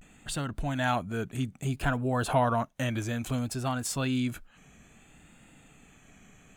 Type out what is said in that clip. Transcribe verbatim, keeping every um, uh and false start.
or so to point out that he, he kind of wore his heart on and his influences on his sleeve.